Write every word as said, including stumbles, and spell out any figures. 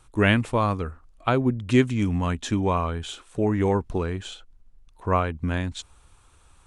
"Grandfather, I would give you my two eyes for your place," cried Mance.